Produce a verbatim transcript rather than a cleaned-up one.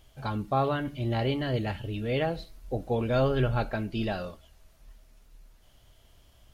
Acampaban en la arena de las riberas o colgados de los acantilados.